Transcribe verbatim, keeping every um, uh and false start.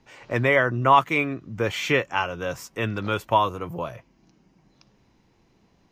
And they are knocking the shit out of this in the most positive way.